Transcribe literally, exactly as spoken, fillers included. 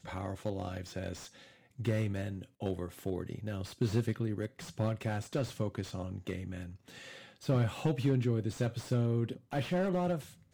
powerful lives as gay men over forty. Now, specifically, Rick's podcast does focus on gay men. So I hope you enjoy this episode. I share a lot of